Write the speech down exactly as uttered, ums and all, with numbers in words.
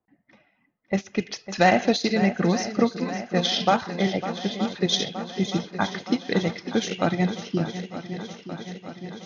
Es gibt zwei verschiedene Großgruppen der schwach elektrischen Fische, die sich aktiv elektrisch orientieren.